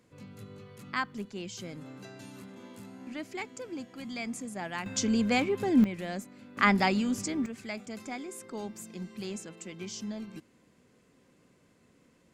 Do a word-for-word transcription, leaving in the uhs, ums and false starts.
Application. Reflective liquid lenses are actually variable mirrors and are used in reflector telescopes in place of traditional